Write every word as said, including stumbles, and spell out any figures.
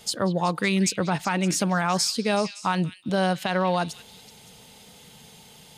or Walgreens or by finding somewhere else to go on the federal website.